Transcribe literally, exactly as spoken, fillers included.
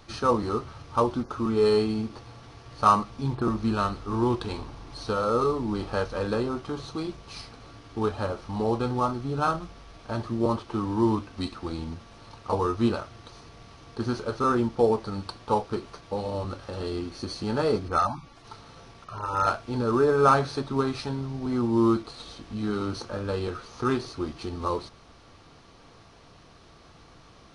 show you how to create some inter-V LAN routing. So we have a layer two switch, we have more than one V LAN, and we want to route between our V LANs. This is a very important topic on a C C N A exam. Uh, in a real life situation we would use a layer three switch in most